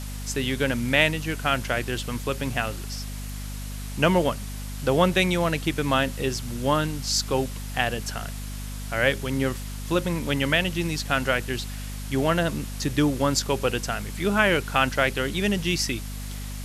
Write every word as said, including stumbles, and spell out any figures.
So you're going to manage your contractors when flipping houses. Number one, the one thing you want to keep in mind is one scope at a time. All right, when you're flipping, when you're managing these contractors, you want them to do one scope at a time. If you hire a contractor or even a G C,